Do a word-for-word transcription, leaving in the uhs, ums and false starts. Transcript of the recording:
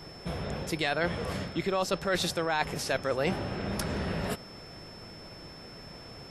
together. You could also purchase the rack separately.